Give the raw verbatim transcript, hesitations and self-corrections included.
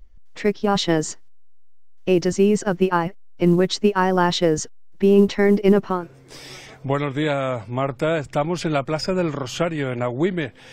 Trichyasis. A disease of the eye, in which the eyelashes, being turned in upon. Buenos días, Marta. Estamos en la Plaza del Rosario, en Agüime.